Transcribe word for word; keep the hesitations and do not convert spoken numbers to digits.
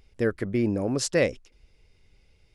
There could be no mistake.